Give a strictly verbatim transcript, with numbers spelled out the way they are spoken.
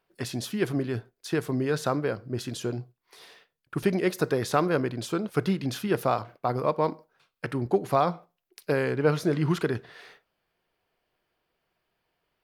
af sin svigerfamilie til at få mere samvær med sin søn. Du fik en ekstra dag samvær med din søn, fordi din svigerfar bakkede op om, at du er en god far. Det er i hvert fald sådan, jeg lige husker det.